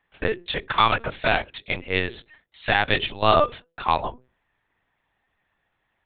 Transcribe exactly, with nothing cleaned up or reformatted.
to, to comic effect in his Savage Love column.